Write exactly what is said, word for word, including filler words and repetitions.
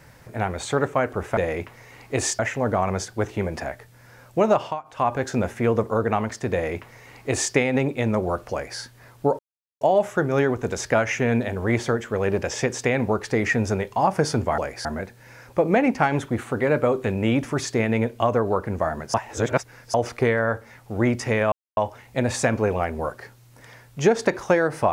and I'm a certified professional today is special ergonomist with HumanTech. One of the hot topics in the field of ergonomics today is standing in the workplace. We're all familiar with the discussion and research related to sit-stand workstations in the office environment, but many times we forget about the need for standing in other work environments, healthcare, retail, and assembly line work. Just to clarify,